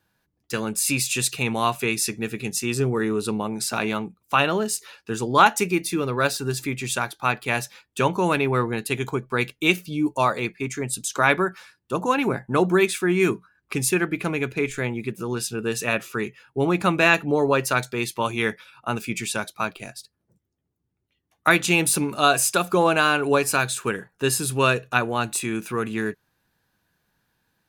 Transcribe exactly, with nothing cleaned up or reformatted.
Dylan Cease just came off a significant season where he was among Cy Young finalists. There's a lot to get to on the rest of this Future Sox podcast. Don't go anywhere. We're going to take a quick break. If you are a Patreon subscriber, don't go anywhere. No breaks for you. Consider becoming a patron. You get to listen to this ad-free. When we come back, more White Sox baseball here on the Future Sox podcast. All right, James, some uh, stuff going on White Sox Twitter. This is what I want to throw to your